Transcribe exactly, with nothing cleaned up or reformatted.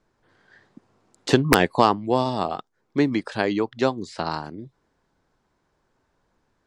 ฉันหมายความว่าไม่มีใครยกย่องศาล